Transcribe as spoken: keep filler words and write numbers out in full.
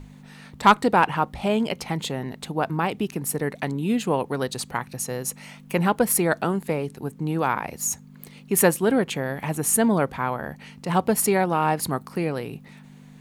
talked about how paying attention to what might be considered unusual religious practices can help us see our own faith with new eyes. He says literature has a similar power to help us see our lives more clearly,